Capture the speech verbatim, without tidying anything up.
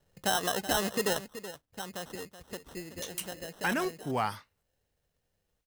A nan kuwa